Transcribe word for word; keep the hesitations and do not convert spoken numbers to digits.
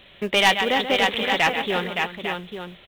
Temperaturas de refrigeración.